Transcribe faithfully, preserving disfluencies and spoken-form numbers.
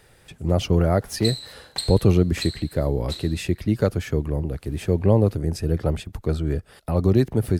naszą reakcję po to, żeby się klikało, a kiedy się klika, to się ogląda. Kiedy się ogląda, to więcej reklam się pokazuje. Algorytmy